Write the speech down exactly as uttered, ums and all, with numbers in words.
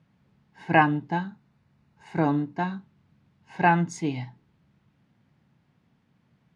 Franta, fronta, Francie.